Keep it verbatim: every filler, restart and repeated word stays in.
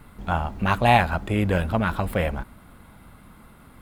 มาร์กแรกครับที่เดินเข้ามาเข้าเฟรม